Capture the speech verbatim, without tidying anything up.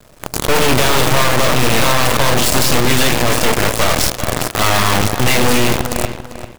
holding down the power button and all alcohol, just listening to music, has different effects. Um, namely,